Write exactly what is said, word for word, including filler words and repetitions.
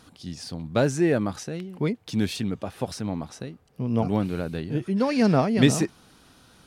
qui sont basés à Marseille, oui. qui ne filment pas forcément Marseille, non. loin de là d'ailleurs. Euh, non, il y en a. Y en Mais a. C'est...